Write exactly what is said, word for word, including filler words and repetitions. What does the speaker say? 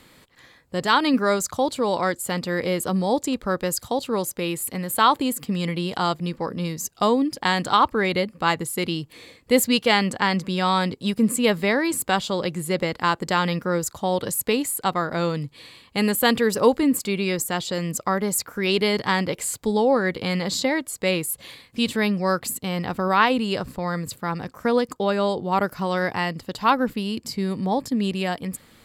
The Downing Groves Cultural Arts Center is a multi-purpose cultural space in the southeast community of Newport News, owned and operated by the city. This weekend and beyond, you can see a very special exhibit at the Downing Groves called A Space of Our Own. In the center's open studio sessions, artists created and explored in a shared space, featuring works in a variety of forms from acrylic, oil, watercolor, and photography to multimedia.